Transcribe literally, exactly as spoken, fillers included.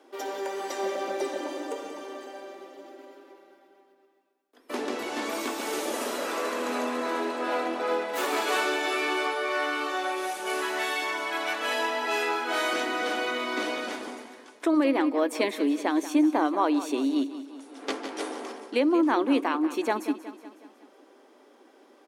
中美两国签署一项新的贸易协议，联盟党绿党即将举